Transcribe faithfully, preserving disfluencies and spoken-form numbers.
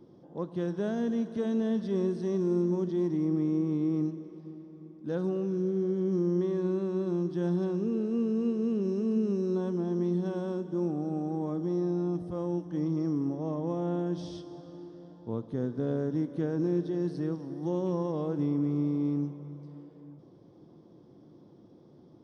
وكذلك نجزي المجرمين لهم من جهنم مهاد ومن فوقهم غواش وكذلك نجزي الظالمين